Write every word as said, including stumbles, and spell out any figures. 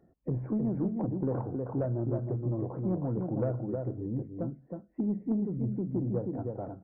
El sueño es un complejo. La nanotecnología molecular determinista sigue siendo difícil de alcanzar.